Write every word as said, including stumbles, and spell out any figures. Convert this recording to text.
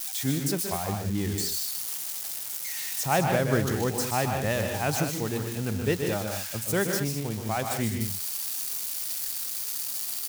two to five years. Thai Beverage or Thai Bev has reported an EBITDA of thirteen point five three